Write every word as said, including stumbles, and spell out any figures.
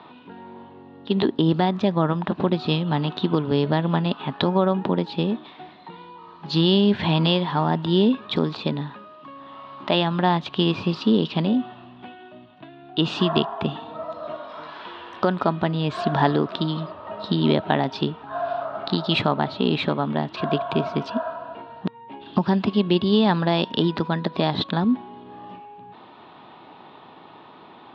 কিন্তু এবার যা গরমটা পড়েছে মানে কি বলবো, এবার মানে এত গরম পড়েছে যে ফ্যানের হাওয়া দিয়ে চলছে না। তাই আমরা আজকে এসেছি এখানে এসি দেখতে, কোন কোম্পানি এসি ভালো, কি কি ব্যাপার আছে, কি কি সব আছে, এইসব আমরা আজকে দেখতে এসেছি। ওখান থেকে বেরিয়ে আমরা এই দোকানটাতে আসলাম।